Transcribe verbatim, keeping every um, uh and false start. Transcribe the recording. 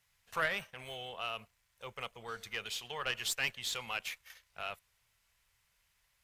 pray, and we'll um, open up the word together. So, Lord, I just thank you so much uh,